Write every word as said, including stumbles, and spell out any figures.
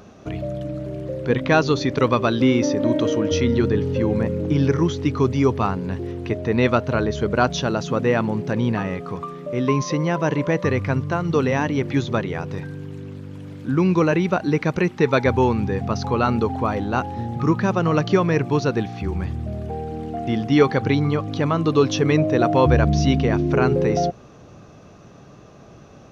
Per caso si trovava lì, seduto sul ciglio del fiume, il rustico dio Pan, che teneva tra le sue braccia la sua dea montanina Eco e le insegnava a ripetere cantando le arie più svariate. Lungo la riva le caprette vagabonde, pascolando qua e là, brucavano la chioma erbosa del fiume. Il dio Caprigno, chiamando dolcemente la povera psiche affranta e